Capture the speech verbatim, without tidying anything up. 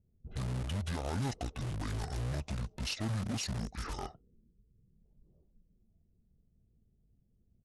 بوجود علاقة بين أنماط الاتصال وسلوكها.